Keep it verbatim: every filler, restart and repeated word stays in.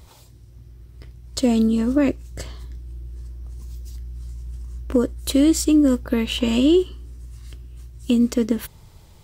turn your work. Put two single crochet into the